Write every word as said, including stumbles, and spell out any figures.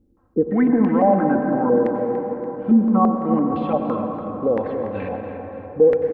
If we do wrong in this world, He's not going to suffer loss for that. But